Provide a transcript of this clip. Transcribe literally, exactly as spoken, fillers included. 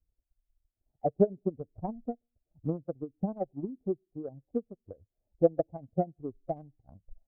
Attention to context means that we cannot read history implicitly from the contemporary standpoint,